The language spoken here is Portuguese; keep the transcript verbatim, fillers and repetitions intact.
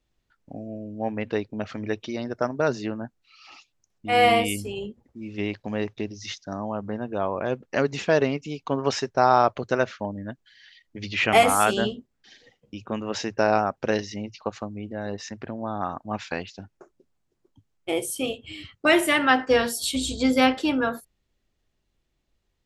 um momento aí com minha família que ainda está no Brasil, né? É, E, sim. e ver como é que eles estão é bem legal. É, é diferente quando você tá por telefone, né? É, Videochamada. sim. E quando você tá presente com a família, é sempre uma, uma festa. É, sim. Pois é, Matheus, deixa eu te dizer aqui, meu